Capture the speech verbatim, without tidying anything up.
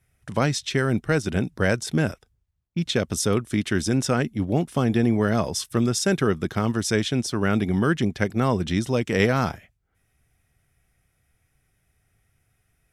Vice Chair and President Brad Smith. Each episode features insight you won't find anywhere else from the center of the conversation surrounding emerging technologies like A I.